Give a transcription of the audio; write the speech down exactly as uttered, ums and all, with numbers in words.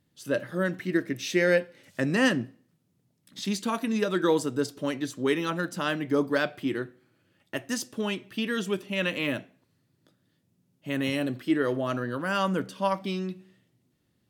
so that her and Peter could share it. And then she's talking to the other girls at this point, just waiting on her time to go grab Peter. At this point, Peter's with Hannah Ann. Hannah Ann and Peter are wandering around. They're talking.